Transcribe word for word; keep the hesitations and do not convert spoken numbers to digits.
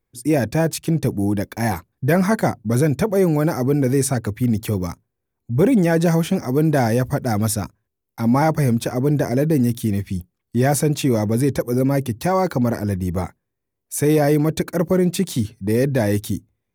tsiyata cikin taɓo da ƙaya, don haka ba zan taɓa yin wani abin da zai sa ka fi ni kyau ba. Birin ya ji haushin abin da ya faɗa masa, amma ya fahimci abin da aladen yake nufi. Ya san cewa ba zai taɓa zama kyakkyawa kamar alade ba, sai ya yi matuƙar farin ciki da yadda yake.